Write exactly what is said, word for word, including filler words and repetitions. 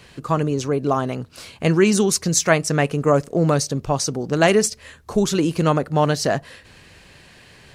The economy is redlining, and resource constraints are making growth almost impossible. The latest quarterly economic monitor